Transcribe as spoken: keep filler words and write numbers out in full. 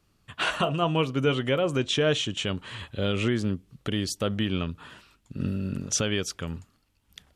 она может быть даже гораздо чаще, чем жизнь при стабильном советском